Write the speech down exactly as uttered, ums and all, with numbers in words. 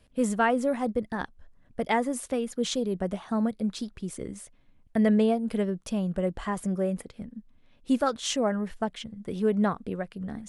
His visor had been up, but as his face was shaded by the helmet and cheek-pieces, and the man could have obtained but a passing glance at him, he felt sure on reflection that he would not be recognized.